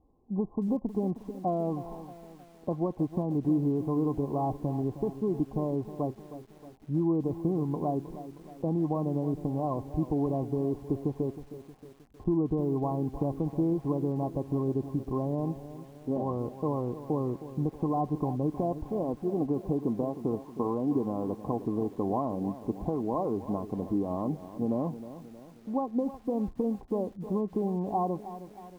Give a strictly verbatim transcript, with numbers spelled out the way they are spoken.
The significance of of what they're trying to do here is a little bit lost on me, especially because, like, you would assume, like, anyone and anything else, people would have very specific Tula Berry wine preferences, whether or not that's related to brand yeah. or, or or mixological makeup. Yeah, if you're going to go take them back to Ferenginar to cultivate the wine, the terroir is not going to be on, you know? What makes them think that drinking out of